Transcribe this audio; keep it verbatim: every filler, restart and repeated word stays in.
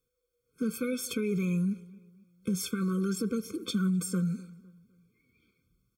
The first reading is from Elizabeth Johnson.